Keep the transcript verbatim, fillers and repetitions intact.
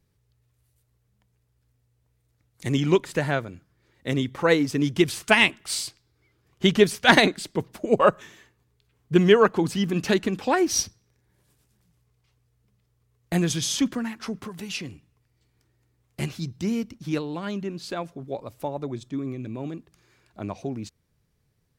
And he looks to heaven and he prays and he gives thanks. He gives thanks before the miracle's even taken place. And there's a supernatural provision. And he did, he aligned himself with what the Father was doing in the moment, and the Holy Spirit.